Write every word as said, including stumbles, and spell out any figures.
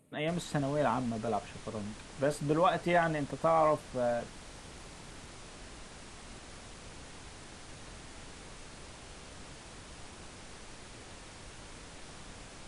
من ايام الثانويه العامه بلعب شطرنج، بس دلوقتي يعني انت تعرف آه،